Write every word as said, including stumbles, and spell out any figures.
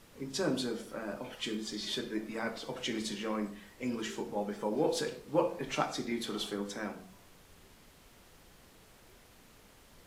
In terms of uh, opportunities, you said that you had opportunity to join English football before. What's it, what attracted you to Huddersfield Town?